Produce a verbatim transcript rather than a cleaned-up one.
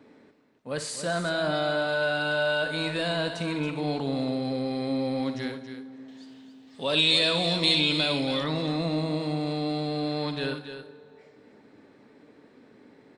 والسماء ذات البروج واليوم الموعود